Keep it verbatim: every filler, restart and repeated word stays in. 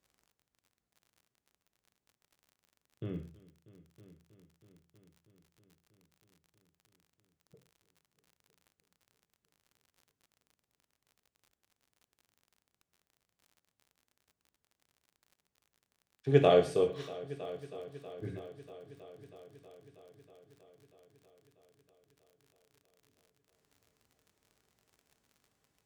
음. 그게 나였어.